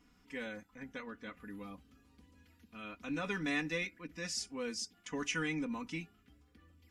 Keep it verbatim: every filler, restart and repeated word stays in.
uh, I think that worked out pretty well. Uh, another mandate with this was torturing the monkey.